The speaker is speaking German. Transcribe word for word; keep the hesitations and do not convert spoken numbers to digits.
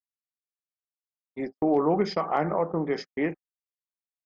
Die zoologische Einordnung der Spezies